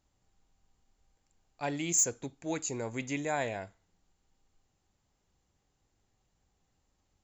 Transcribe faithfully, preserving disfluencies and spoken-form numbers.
алиса тупотина выделяя